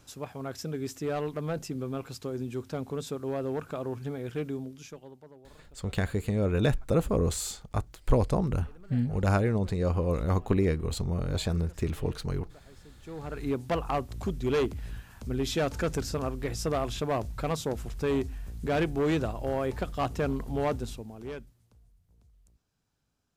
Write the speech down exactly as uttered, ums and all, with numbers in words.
subax wanaagsan dhageystayaal dhammaantiinba meel kastoo idin joogtaan kuna soo dhawaada warka aroornimo ee Radio Muqdisho qodobada wararka som kanske kan göra det lättare för oss att prata om det. Mm. Och det här är ju någonting jag har jag har kollegor som jag känner till folk som har gjort. Jowhar iyo Balcad ku dilay maleeshiyaad ka tirsan argagixisada Al-Shabaab kana soo furtay gaari booyada oo ay ka qaateen muwaadin Soomaaliyeed.